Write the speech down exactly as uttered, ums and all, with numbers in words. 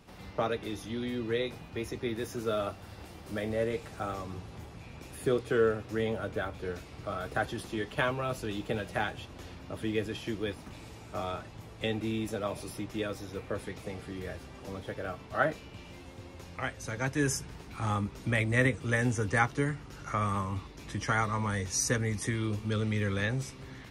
Product is U U rig. Basically, this is a magnetic um, filter ring adapter. Uh, attaches to your camera so that you can attach uh, for you guys to shoot with uh, N Ds and also C P Ls. This is a perfect thing for you guys. I want to check it out. All right. All right. So I got this um, magnetic lens adapter um, to try out on my seventy-two millimeter lens.